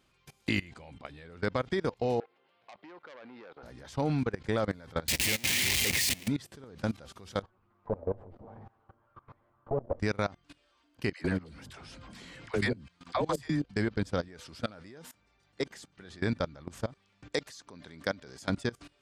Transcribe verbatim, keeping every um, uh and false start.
y compañeros de partido. O a Pío Cabanillas Rayas, hombre clave en la transición, exministro de tantas cosas. Tierra que vienen los nuestros. Pues bien, algo así debió pensar ayer Susana Díaz, ex presidenta andaluza, ex contrincante de Sánchez,